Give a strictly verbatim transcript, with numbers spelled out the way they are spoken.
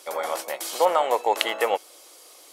思いますね。どんな音楽を聴いても